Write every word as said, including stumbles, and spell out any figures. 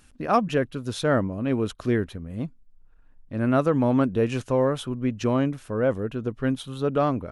The object of the ceremony was clear to me. In another moment Dejothoros would be joined forever to the Prince of Zodonga.